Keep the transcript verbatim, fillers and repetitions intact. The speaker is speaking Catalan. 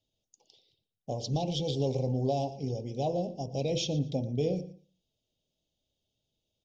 Els marges del remolar i la vidala apareixen també.